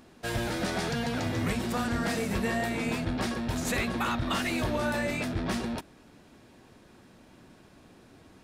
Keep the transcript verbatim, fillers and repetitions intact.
Refund ready today. Take my money away.